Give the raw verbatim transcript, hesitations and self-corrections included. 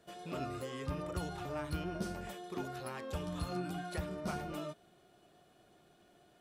មិនហ៊ានប្រូខ្លាំងព្រោះខ្លាចចង់ភៅចាំង